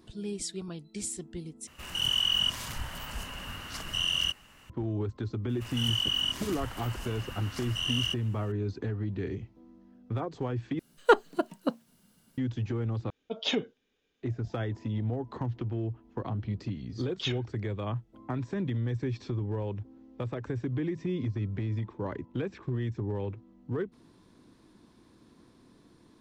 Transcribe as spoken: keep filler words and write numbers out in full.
place where my disability. People with disabilities who lack access and face these same barriers every day. That's why I feel you to join us as a society more comfortable for amputees. Let's work together and send a message to the world that accessibility is a basic right. Let's create a world where